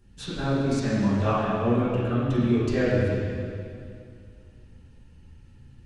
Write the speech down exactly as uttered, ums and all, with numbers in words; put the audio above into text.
Souhaiti sent Monda and ordered to come to the hotel with him.